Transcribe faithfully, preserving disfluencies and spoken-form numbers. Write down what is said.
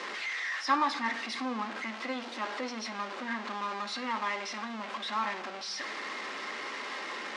Samas märkis Muu, et riik peab tõsisemalt pühenduma oma sõjaväelise võimekuse arendamisse.